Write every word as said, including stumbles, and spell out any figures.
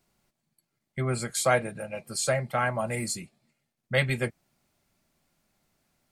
He was excited and at the same time uneasy. Maybe the